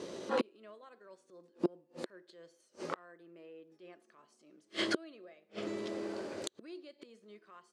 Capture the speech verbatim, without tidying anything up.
you know, a lot of girls still will purchase already made dance costumes. So anyway, we get these new costumes